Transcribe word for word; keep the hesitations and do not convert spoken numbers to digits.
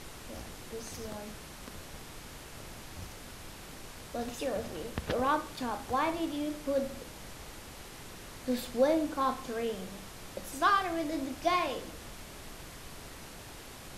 Yeah, this one. Like seriously, Rob Chop, why did you put the swing cop train? It's not even in the game.